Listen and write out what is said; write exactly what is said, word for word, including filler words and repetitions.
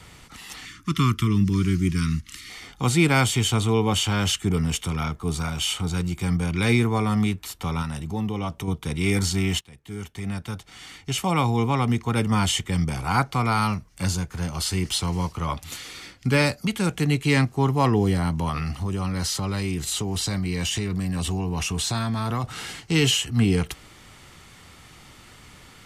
A tartalomból röviden. Az írás és az olvasás különös találkozás. Az egyik ember leír valamit, talán egy gondolatot, egy érzést, egy történetet, és valahol valamikor egy másik ember rátalál ezekre a szép szavakra. De mi történik ilyenkor valójában? Hogyan lesz a leírt szó személyes élmény az olvasó számára, és miért?